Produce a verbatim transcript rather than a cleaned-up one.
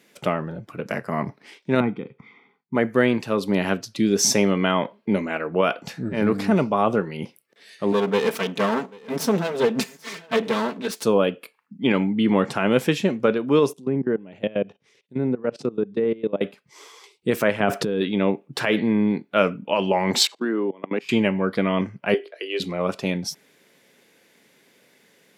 arm and then put it back on. You know, I get, my brain tells me I have to do the same amount no matter what. Mm-hmm. And it'll kind of bother me a little bit if I don't. And sometimes I, I don't just to like, you know, be more time efficient, but it will linger in my head. And then the rest of the day, like if I have to, you know, tighten a, a long screw on a machine I'm working on, I, I use my left hand.